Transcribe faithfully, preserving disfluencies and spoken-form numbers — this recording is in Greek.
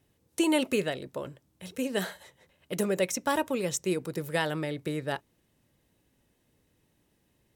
Την ελπίδα λοιπόν. Ελπίδα. Εν τω μεταξύ πάρα πολύ αστείο που τη βγάλαμε ελπίδα.